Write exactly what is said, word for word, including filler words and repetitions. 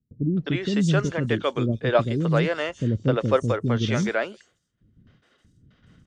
करीब से चंद घंटे कबल इराकी फ़ज़ाइया ने तलफ़र पर पर्चियां गिराईं।